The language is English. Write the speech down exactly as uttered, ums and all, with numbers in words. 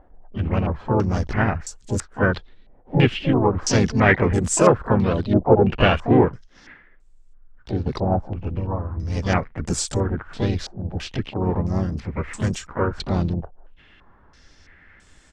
and when I found my path was that if you were Saint Michael himself, comrade, you couldn't pass here. Through the glass of the door I made out the distorted face and gesticulating arms of a French correspondent.